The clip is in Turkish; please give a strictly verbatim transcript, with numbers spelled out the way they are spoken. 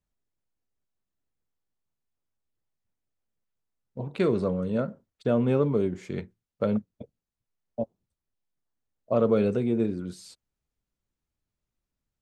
Okey o zaman ya. Planlayalım böyle bir şeyi. Ben arabayla da geliriz biz.